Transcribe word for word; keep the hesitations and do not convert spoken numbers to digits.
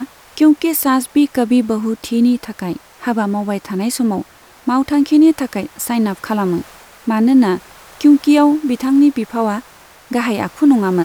क्योंकि सास भी कभी बहू थीनि थाखाय हाबा मावबाय थानाय समाव मावथांखिनि थाखाय साइन आप खालामो, मानोना क्योंकिआव बिथांनि बिफावआ गाहाय आखु नङामोन।